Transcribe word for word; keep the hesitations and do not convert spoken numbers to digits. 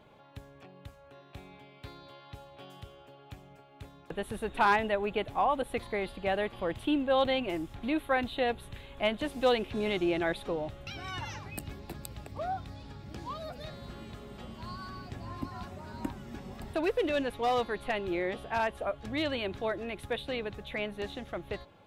This is a time that we get all the sixth graders together for team building and new friendships and just building community in our school. So we've been doing this well over ten years. Uh, it's really important, especially with the transition from fifth